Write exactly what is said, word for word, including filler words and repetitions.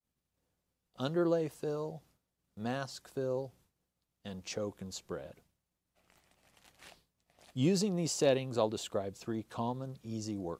underlay fill, mask fill, and choke and spread. Using these settings, I'll describe three common, easy workflows.